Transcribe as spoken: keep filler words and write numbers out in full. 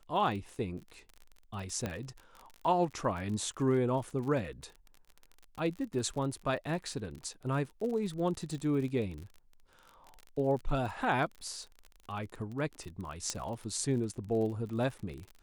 "I think," I said, "I'll try and screw it off the red." I did this once by accident, and I've always wanted to do it again. Or perhaps, I corrected myself as soon as the ball had left me,